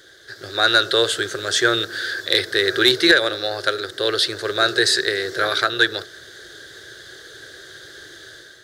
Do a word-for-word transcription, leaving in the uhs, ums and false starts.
Nos mandan toda su información este, turística y bueno, vamos a estar los, todos los informantes eh, trabajando y mostrando.